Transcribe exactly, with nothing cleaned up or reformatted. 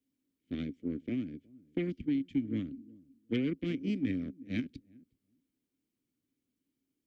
five four five, four three two one or by email at